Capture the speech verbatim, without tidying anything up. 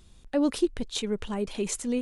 "I will keep it," she replied hastily.